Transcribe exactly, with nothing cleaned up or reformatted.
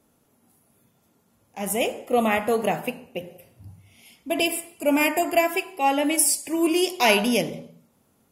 as a chromatographic pick. But if chromatographic column is truly ideal,